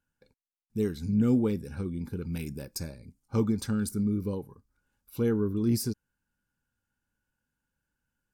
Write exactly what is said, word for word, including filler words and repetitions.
There's no way that Hogan could have made that tag. Hogan turns the move over. Flair releases